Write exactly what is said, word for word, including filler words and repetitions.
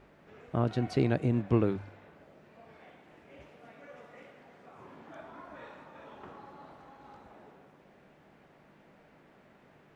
Argentina in blue.